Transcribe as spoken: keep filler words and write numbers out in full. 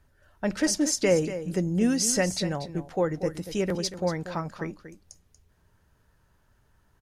On Christmas Day, the News Sentinel reported that the theater was pouring concrete.